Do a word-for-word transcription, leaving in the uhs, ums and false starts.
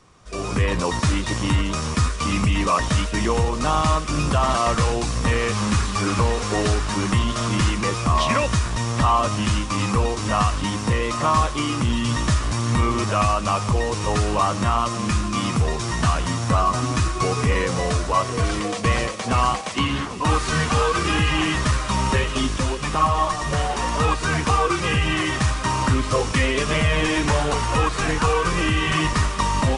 俺の知識君は必要なんだろう。レンズの奥に秘めた鍵のない世界に無駄なことは何にもないさ。ボケも忘れない。オスボールに成長したオスボールにクソゲーメもオスボールに